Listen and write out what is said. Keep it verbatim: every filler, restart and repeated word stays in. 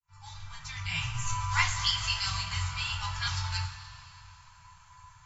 Cold winter days. Rest easy knowing this vehicle comes with a